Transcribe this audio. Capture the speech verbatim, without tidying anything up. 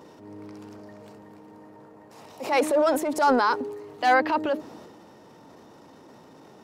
Okay, so once we've done that, there are a couple of